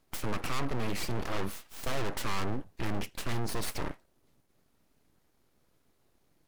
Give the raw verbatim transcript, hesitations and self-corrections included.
from a combination of ferrotron and transistor.